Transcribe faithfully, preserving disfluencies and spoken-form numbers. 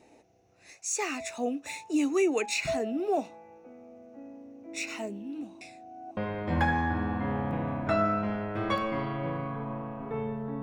夏虫也为我沉默，沉默。